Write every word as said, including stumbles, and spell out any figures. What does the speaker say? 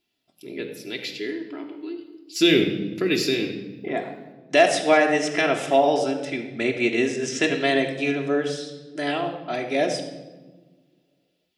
I think it's next year, probably. Soon. Pretty soon. Yeah. That's why this kind of falls into, maybe it is the cinematic universe now, I guess.